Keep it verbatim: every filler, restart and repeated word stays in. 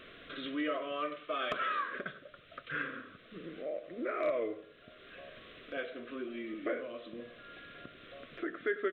Because we are on fire. Well, no. That's completely but impossible. It's like six